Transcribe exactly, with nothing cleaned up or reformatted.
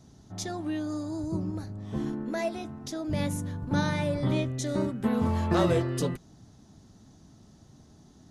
Little room, my little mess, my little broom, a little